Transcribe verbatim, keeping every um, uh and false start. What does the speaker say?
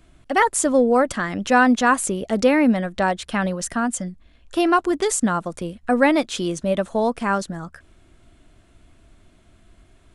About Civil War time, John Jossi, a dairyman of Dodge County, Wisconsin, came up with this novelty, a rennet cheese made of whole cow's milk.